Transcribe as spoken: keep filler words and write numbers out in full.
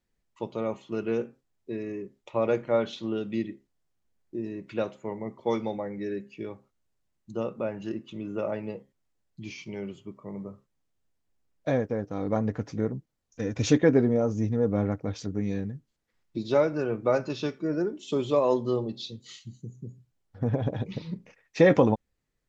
fotoğrafları e, para karşılığı bir e, platforma koymaman gerekiyor da bence ikimiz de aynı düşünüyoruz bu konuda. Evet evet abi ben de katılıyorum. Ee, teşekkür ederim ya zihnimi berraklaştırdın yani. Rica ederim. Ben teşekkür ederim sözü aldığım için. Şey yapalım.